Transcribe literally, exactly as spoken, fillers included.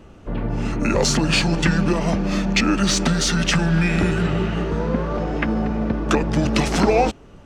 Я слышу тебя через тысячу миль, как будто фронт.